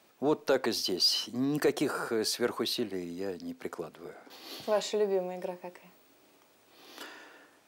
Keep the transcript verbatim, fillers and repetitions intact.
Вот так и здесь. Никаких сверхусилий я не прикладываю. Ваша любимая игра какая?